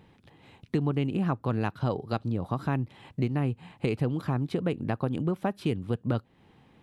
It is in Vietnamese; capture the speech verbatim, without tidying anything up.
Từ một nền y học còn lạc hậu gặp nhiều khó khăn, đến nay hệ thống khám chữa bệnh đã có những bước phát triển vượt bậc.